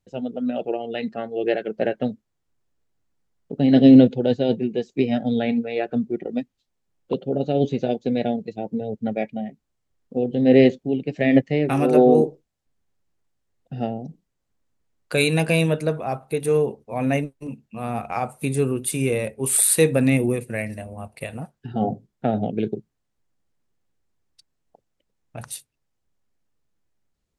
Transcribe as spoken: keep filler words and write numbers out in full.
ऐसा मतलब मैं थोड़ा ऑनलाइन काम वगैरह करता रहता हूँ, तो कहीं ना कहीं उन्हें थोड़ा सा दिलचस्पी है ऑनलाइन में या कंप्यूटर में। तो थोड़ा सा उस हिसाब से मेरा उनके साथ में उठना बैठना है। और जो मेरे स्कूल के फ्रेंड थे हाँ वो, मतलब वो हाँ कहीं ना कहीं मतलब आपके जो ऑनलाइन आपकी जो रुचि है उससे बने हुए फ्रेंड हैं वो आपके, है ना? हाँ हाँ हाँ बिल्कुल। अच्छा।